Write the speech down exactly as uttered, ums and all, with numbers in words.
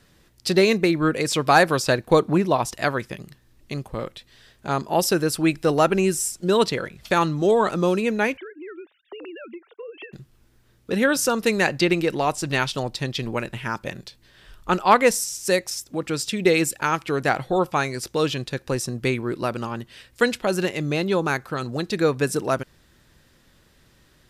Today in Beirut, a survivor said, quote, "We lost everything," end quote. Um, also this week, the Lebanese military found more ammonium nitrate. But here's something that didn't get lots of national attention when it happened. On August sixth, which was two days after that horrifying explosion took place in Beirut, Lebanon, French President Emmanuel Macron went to go visit Lebanon.